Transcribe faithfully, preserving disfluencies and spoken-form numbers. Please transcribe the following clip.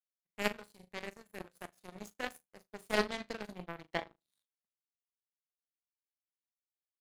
los intereses de los accionistas, especialmente los minoritarios.